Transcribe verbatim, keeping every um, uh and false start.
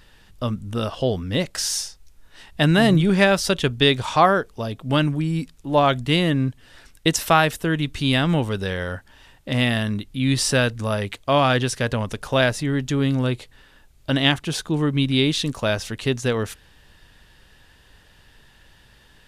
um, the whole mix. And then you have such a big heart. Like when we logged in, it's five thirty p.m. over there, and you said like, oh, I just got done with the class. You were doing like an after-school remediation class for kids that were